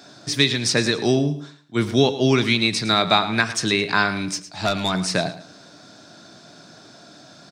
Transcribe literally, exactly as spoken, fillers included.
This vision says it all with what all of you need to know about Natalie and her mindset.